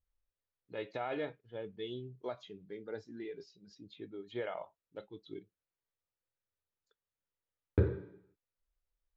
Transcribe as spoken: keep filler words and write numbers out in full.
Da Itália já é bem latino, bem brasileiro, assim, no sentido geral da cultura.